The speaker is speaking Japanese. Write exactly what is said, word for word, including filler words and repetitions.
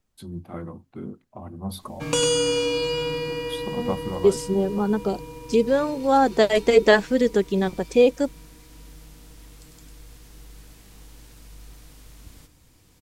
てみたいのってありますか？ちょっとダフらない。ですね。まあなんか、自分はだいたいダフるときなんかテイク